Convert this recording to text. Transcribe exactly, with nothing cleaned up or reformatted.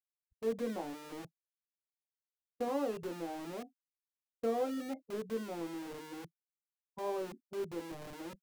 hegemonne, to hegemone, toin hegemonien, hoi hegemone,